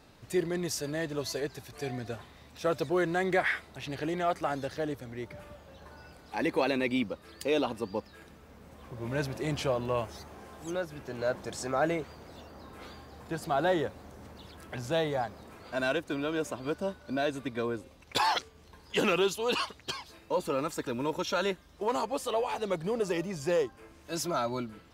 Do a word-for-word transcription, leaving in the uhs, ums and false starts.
كتير مني السنه دي لو سقطت في الترم ده. شرط ابويا ان انجح عشان يخليني اطلع عند خالي في امريكا. عليك وعلى نجيبه، هي اللي هتظبطك. وبمناسبه ايه ان شاء الله؟ بمناسبه انها بترسم عليه. ترسم عليا؟ ازاي يعني؟ انا عرفت من لميا صاحبتها انها عايزه تتجوزها. يا نهار اسود. اقصر على نفسك لما نخش عليه. وانا هبص على واحده مجنونه زي دي ازاي؟ اسمع يا بلبل،